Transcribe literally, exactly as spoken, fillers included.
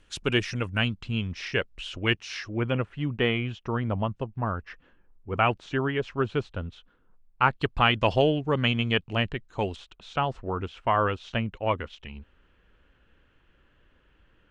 expedition of nineteen ships, which, within a few days during the month of March, without serious resistance, occupied the whole remaining Atlantic coast southward as far as Saint Augustine.